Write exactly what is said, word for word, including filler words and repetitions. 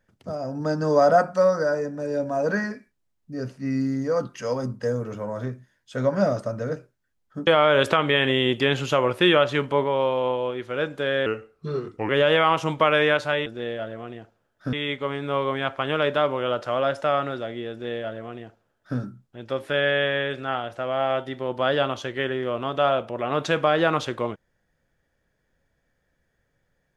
Ah, un menú barato que hay en medio de Madrid, dieciocho o veinte euros o algo así. Se comía bastante bien. Sí, a ver, están bien y tienen su saborcillo así un poco diferente. Mm. Porque ya llevamos un par de días ahí de Alemania. Y comiendo comida española y tal, porque la chavala esta no es de aquí, es de Alemania. Entonces, nada, estaba tipo paella, no sé qué, y le digo, no, tal, por la noche paella no se come.